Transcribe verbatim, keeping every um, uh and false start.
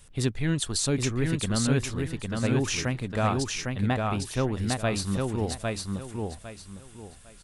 His appearance was so terrific and unearthly that they all shrank aghast, and Macbeth fell with his face on the floor.